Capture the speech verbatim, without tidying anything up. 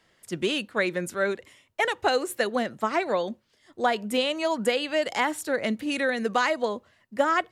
to be, Cravens wrote in a post that went viral. Like Daniel, David, Esther, and Peter in the Bible, God